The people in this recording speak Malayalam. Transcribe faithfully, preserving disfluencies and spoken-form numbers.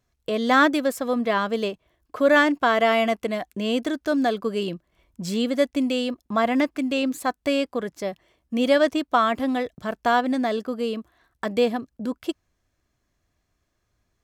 എല്ലാ ദിവസവും രാവിലെ ഖുർആൻ പാരായണത്തിന് നേതൃത്വം നൽകുകയും ജീവിതത്തിന്റെയും മരണത്തിന്റെയും സത്തയെക്കുറിച്ച് നിരവധി പാഠങ്ങൾ ഭർത്താവിന് നൽകുകയും അദ്ദേഹം ദുഃഖി